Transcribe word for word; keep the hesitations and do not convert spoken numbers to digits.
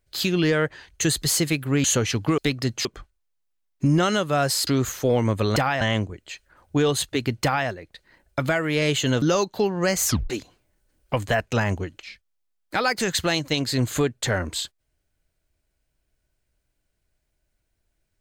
peculiar to a specific race, social group. Speak the truth. None of us true form of a language. We all speak a dialect, a variation of local recipe of that language. I like to explain things in food terms.